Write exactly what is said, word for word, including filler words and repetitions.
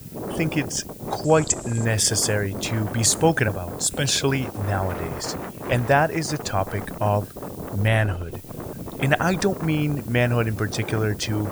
think it's quite necessary to be spoken about, especially nowadays. And that is the topic of manhood. And I don't mean manhood in particular to